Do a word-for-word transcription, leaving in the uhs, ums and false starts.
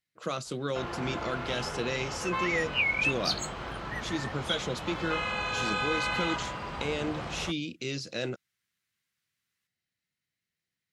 across the world to meet our guest today, Cynthia Joy. She's a professional speaker, she's a voice coach, and she is an